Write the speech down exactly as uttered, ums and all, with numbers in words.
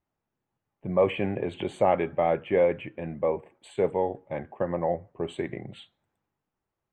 The motion is decided by a judge in both civil and criminal proceedings.